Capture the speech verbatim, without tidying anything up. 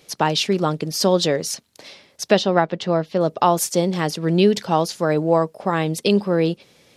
by Sri Lankan soldiers. Special Rapporteur Philip Alston has renewed calls for a war crimes inquiry.